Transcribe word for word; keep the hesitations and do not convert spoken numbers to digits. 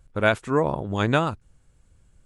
But after all, why not?